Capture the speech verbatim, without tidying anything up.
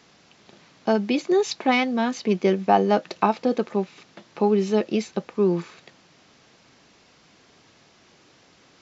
a business plan must be developed after the proposal is approved